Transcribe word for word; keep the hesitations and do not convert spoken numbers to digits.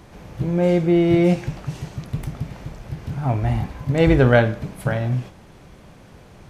Maybe, oh man, maybe the red frame.